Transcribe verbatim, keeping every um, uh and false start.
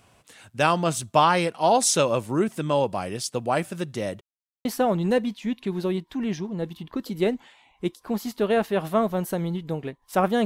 Thou must buy it also of Ruth the Moabitess, the wife of the dead. Et ça en une habitude que vous auriez tous les jours, une habitude quotidienne, et qui consisterait à faire vingt ou vingt-cinq minutes d'anglais. Ça revient